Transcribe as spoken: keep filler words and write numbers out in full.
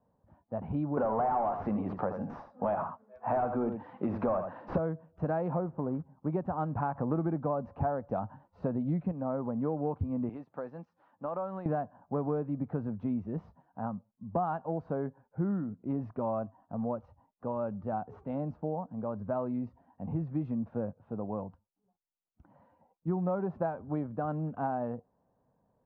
that he would allow us in his presence. Wow, how good is God? So today, hopefully, we get to unpack a little bit of God's character so that you can know when you're walking into his presence, not only that we're worthy because of Jesus, um, but also who is God and what God uh, stands for and God's values and his vision for, for the world. You'll notice that we've done uh,